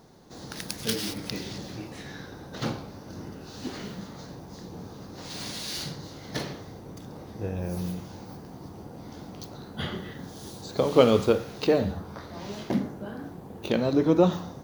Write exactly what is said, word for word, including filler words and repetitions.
Education feet. אז קודם כל אני רוצה, כן. כן להדליק אותה?